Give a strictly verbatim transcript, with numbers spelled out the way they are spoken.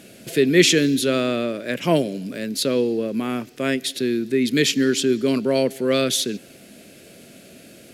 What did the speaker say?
in missions uh, at home. And so uh, my thanks to these missioners who have gone abroad for us. And